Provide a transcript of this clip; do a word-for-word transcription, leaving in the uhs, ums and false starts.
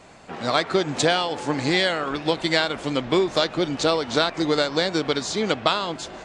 Now, I couldn't tell from here, looking at it from the booth, I couldn't tell exactly where that landed, but it seemed to bounce.